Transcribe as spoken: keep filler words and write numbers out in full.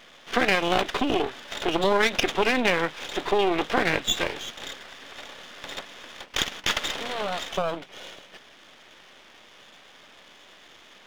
printhead a lot cooler, because the more ink you put in there, the cooler the printhead stays. Look at that plug.